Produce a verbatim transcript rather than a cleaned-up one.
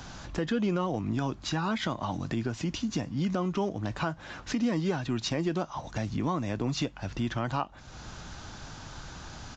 在这里呢，我们要加上啊我的一个 C T 减一当中，我们来看 C T 减一啊，就是前一阶段啊我该遗忘哪些东西 ，F T 乘上它。